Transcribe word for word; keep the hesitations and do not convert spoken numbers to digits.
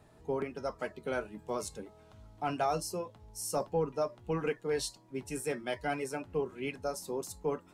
code into the particular repository, and also support the pull request, which is a mechanism to read the source code